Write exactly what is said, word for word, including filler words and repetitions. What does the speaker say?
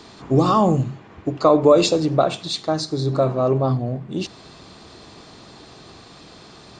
Uau! O cowboy está debaixo dos cascos do cavalo marrom e